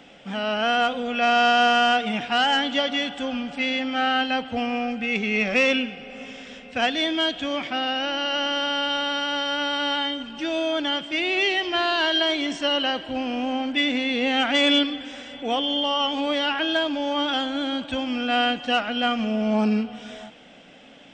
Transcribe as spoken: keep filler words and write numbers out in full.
هؤلاء حاججتم فيما لكم به علم فلم تحاجون فيما ليس لكم به علم والله يعلم وأنتم لا تعلمون